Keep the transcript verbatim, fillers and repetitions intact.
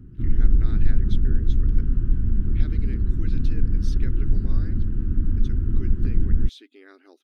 You have not had experience with it. Having an inquisitive and skeptical mind, it's a good thing when you're seeking out health